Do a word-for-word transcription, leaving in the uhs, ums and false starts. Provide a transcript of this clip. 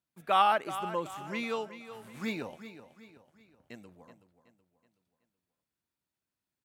of God is the most real, real in the world.